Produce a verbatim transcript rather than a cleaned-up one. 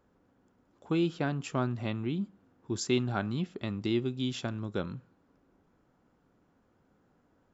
Kwek Hian Chuan Henry Hussein Haniff and Devagi Sanmugam